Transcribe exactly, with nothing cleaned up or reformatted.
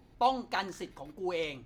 ป้องกันสิทธิ์ของกูเอง